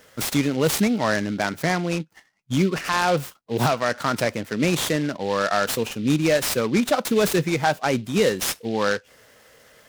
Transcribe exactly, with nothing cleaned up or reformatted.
a student listening or an Inbound family, you have a lot of our contact information or our social media. So reach out to us if you have ideas or